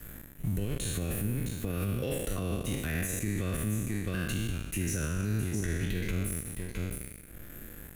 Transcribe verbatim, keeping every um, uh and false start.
Beutwaffen waren oft auch die einzigen Waffen, die Gesang oder Widerstand